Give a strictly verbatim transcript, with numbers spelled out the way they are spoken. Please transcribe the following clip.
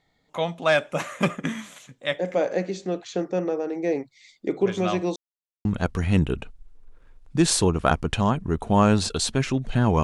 Completa. É que, Epá, é que isto não acrescenta nada a ninguém. Eu curto mais aqueles... apprehended. This sort of appetite requires a special power